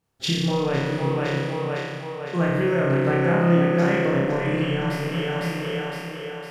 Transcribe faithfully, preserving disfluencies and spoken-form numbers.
She's more like, more like, more like, more like, like really, like, like that, like, like, like, like,